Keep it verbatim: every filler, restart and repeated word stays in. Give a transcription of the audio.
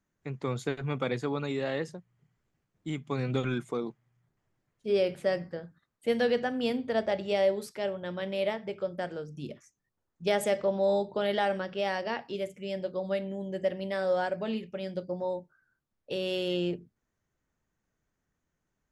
Entonces me parece buena idea esa y poniéndole el fuego. Sí, exacto. Siento que también trataría de buscar una manera de contar los días, ya sea como con el arma que haga, ir escribiendo como en un determinado árbol, ir poniendo como eh,